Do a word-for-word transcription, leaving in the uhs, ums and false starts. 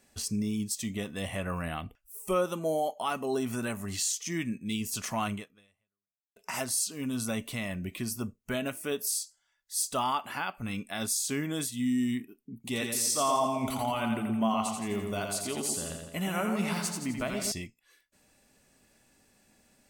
needs to get their head around. Furthermore, I believe that every student needs to try and get their head as soon as they can, because the benefits start happening as soon as you get, get some kind of mastery of that skill set. And it only has to be basic.